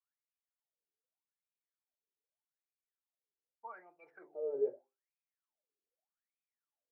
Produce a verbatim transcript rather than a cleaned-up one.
Bueno, perfecto, Delia.